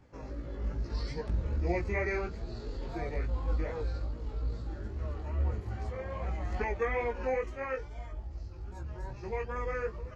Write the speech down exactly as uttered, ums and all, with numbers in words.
You want that, Eric? So, like, yeah. Go, Bell, I'm going tonight. Good luck, brother.